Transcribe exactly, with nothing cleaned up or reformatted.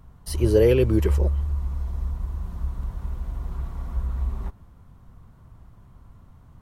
is really beautiful.